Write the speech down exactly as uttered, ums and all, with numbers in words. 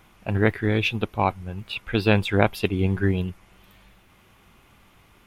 and Recreation Department presents Rhapsody in Green.